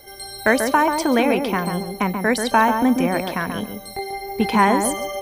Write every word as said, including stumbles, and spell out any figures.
First five Tulare County, and First five Madera County. Because